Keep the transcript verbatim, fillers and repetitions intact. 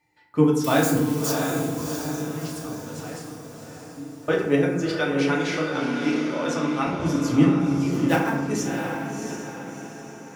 Kurve zwei ist 'n gutes Heute werden sich dann wahrscheinlich schon am linken äußeren Rand positionieren. Da ist